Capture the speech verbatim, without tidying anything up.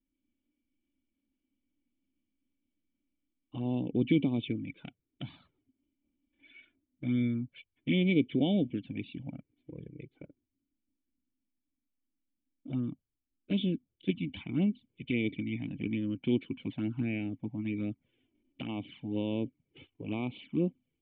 哦，我就《大话西游》没看。嗯，因为那个妆我不是特别喜欢，我就没看。嗯，但是最近台湾这个挺厉害的，就那个什么周楚除三害啊，包括那个大佛普拉斯，